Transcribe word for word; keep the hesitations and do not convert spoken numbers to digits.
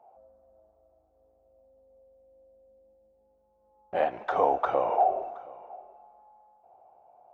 and Coco.